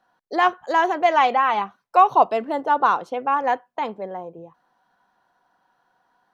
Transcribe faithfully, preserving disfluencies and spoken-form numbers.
แล้วแล้วฉันเป็นไรได้อะก็ขอเป็นเพื่อนเจ้าบ่าวใช่ป่ะแล้วแต่งเป็นอะไรดีอะ